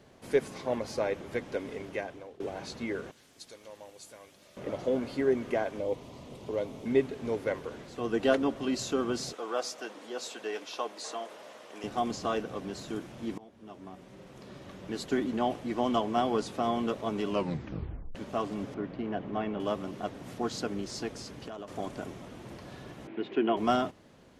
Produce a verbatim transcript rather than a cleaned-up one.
fifth homicide victim in Gatineau last year. Mister Normand was found in a home here in Gatineau around mid-November. So the Gatineau Police Service arrested yesterday in Charles Bisson in the homicide of Mister Yvon Normand. Mister Yvon Normand was found on the eleventh of two thousand thirteen at nine eleven at four seventy-six Pierre Lafontaine. Mister Normand